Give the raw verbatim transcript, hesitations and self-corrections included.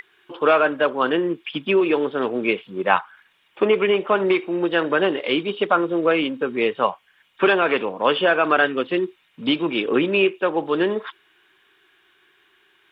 돌아간다고 하는 비디오 영상을 공개했습니다. 토니 블링컨 미 국무장관은 에이비씨 방송과의 인터뷰에서 불행하게도 러시아가 말한 것은 미국이 의미 있다고 보는